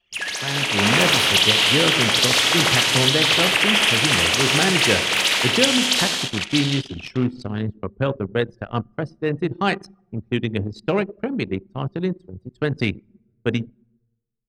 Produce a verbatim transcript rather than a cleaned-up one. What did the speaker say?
Fans will never forget Jurgen Klopp's impact on their club since taking over as manager. The German's tactical genius and shrewd signings propelled the Reds to unprecedented heights, including a historic Premier League title in twenty twenty. But he